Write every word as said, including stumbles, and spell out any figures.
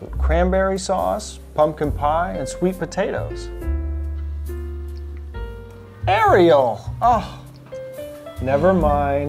Cranberry sauce, pumpkin pie, and sweet potatoes. Ariel! Oh, never mind.